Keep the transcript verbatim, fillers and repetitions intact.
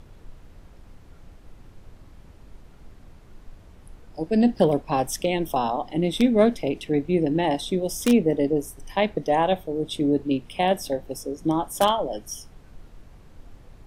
Open the PillarPod scan file, and as you rotate to review the mesh, you will see that it is the type of data for which you would need C A D surfaces, not solids.